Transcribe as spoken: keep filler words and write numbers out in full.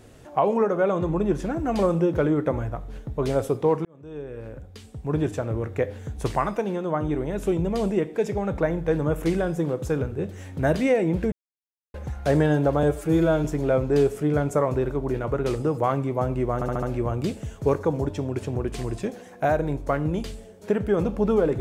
அவங்களோட வேலை வந்து முடிஞ்சிருச்சுன்னா நம்மளை வந்து கழுவி விட்ட மாதிரி தான். ஓகேங்களா? ஸோ டோட்டலி வந்து முடிஞ்சிருச்சு அந்த ஒர்க்கே. ஸோ பணத்தை நீங்கள் வந்து வாங்கிடுவீங்க. ஸோ இந்த மாதிரி வந்து எக்கச்சக்கமான கிளைண்ட்டை இந்த மாதிரி ஃப்ரீலான்சிங் வெப்சைட்லேருந்து நிறைய இன்டிவிஜுவல் ஐ மீன் இந்த மாதிரி ஃப்ரீலான்சிங்கில் வந்து ஃப்ரீலான்ஸராக வந்து இருக்கக்கூடிய நபர்கள் வந்து வாங்கி வாங்கி வாங்கி வாங்கி வாங்கி ஒர்க்கை முடிச்சு முடிச்சு முடிச்சு முடிச்சு ஏர்னிங் பண்ணி திருப்பி வந்து புது வேலைக்கு